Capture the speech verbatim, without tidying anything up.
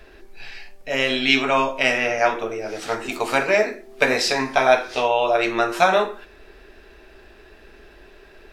El libro es de autoría de Francisco Ferrer, presenta el acto David Manzano.